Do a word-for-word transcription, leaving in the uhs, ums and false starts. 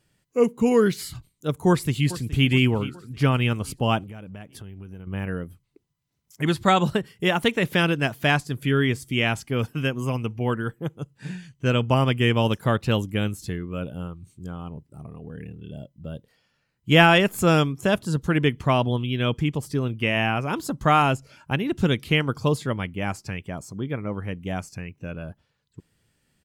Of course. Of course, the Houston P D were Johnny on the spot and got it back to him within a matter of... It was probably... Yeah, I think they found it in that Fast and Furious fiasco that was on the border that Obama gave all the cartels guns to. But um, no, I don't I don't know where it ended up. But yeah, it's um theft is a pretty big problem. You know, people stealing gas. I'm surprised. I need to put a camera closer on my gas tank outside. We got an overhead gas tank that... uh.